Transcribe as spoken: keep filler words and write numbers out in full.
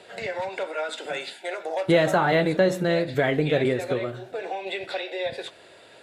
ये ऐसा आया नहीं था, इसने वेल्डिंग करी है इसके ऊपर। ओपन होम जिम खरीदे ऐसे